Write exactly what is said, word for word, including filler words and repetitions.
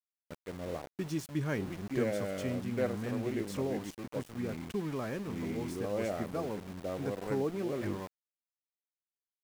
which is behind in terms of changing and amending its laws because we are too reliant on the laws that was developed in the colonial era.